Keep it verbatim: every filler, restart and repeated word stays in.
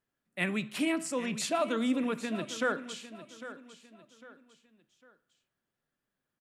And we cancel and each we other cancel even within the church. Within the church.